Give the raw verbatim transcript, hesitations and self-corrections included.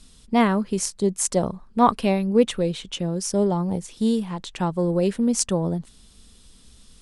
Now he stood still, not caring which way she chose, so long as he had to travel away from his stall and